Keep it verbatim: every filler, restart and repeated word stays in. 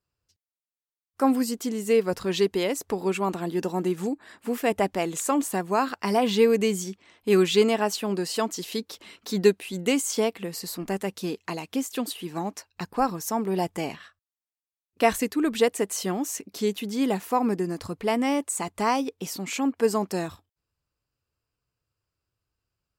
Quand vous utilisez votre G P S pour rejoindre un lieu de rendez-vous, vous faites appel sans le savoir à la géodésie et aux générations de scientifiques qui, depuis des siècles, se sont attaqués à la question suivante : à quoi ressemble la Terre ? Car c'est tout l'objet de cette science qui étudie la forme de notre planète, sa taille et son champ de pesanteur.